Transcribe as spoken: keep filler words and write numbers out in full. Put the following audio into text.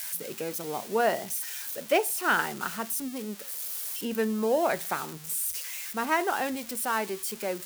it goes a lot worse. But this time I had something even more advanced. My hair not only decided to go